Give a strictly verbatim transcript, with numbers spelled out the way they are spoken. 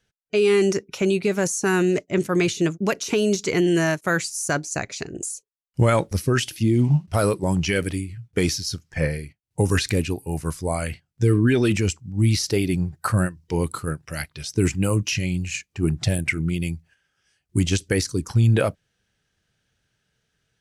And can you give us some information of what changed in the first subsections? Well, the first few, pilot longevity, basis of pay, overschedule, overfly, they're really just restating current book, current practice. There's no change to intent or meaning. We just basically cleaned up